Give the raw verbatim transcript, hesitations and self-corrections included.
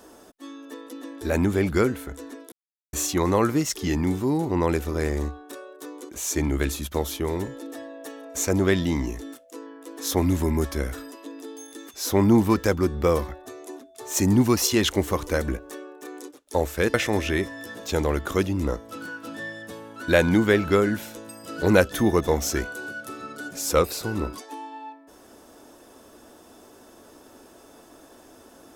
La nouvelle Golf. Si on enlevait ce qui est nouveau, on enlèverait ses nouvelles suspensions, sa nouvelle ligne, son nouveau moteur, son nouveau tableau de bord, ses nouveaux sièges confortables. En fait, à changer tient dans le creux d'une main. La nouvelle Golf, on a tout repensé, sauf son nom.